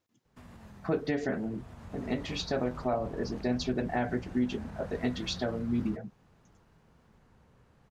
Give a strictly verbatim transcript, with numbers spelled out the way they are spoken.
Put differently, an interstellar cloud is a denser than average region of the interstellar medium.